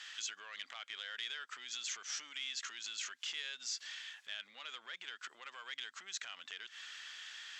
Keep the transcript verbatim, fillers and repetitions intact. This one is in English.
are growing in popularity. There are cruises for foodies, cruises for kids, and one of the regular, one of our regular cruise commentators